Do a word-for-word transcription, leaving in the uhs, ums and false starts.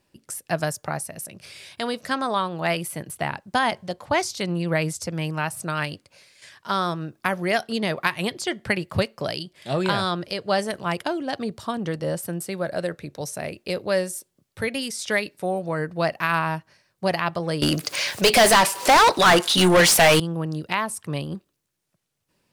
of us processing. And we've come a long way since that. But the question you raised to me last night, um, I real, you know, I answered pretty quickly. Oh, yeah. Um, it wasn't like, oh, let me ponder this and see what other people say. It was pretty straightforward what I, what I believed, because I felt like you were saying when you asked me,